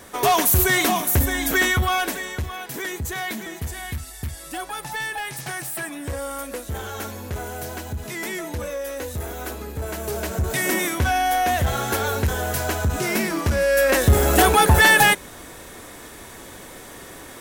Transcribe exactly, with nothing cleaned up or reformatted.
O C, B one, P J, they were feeling special younger. Iwe, Iwe, Iwe, they were feeling.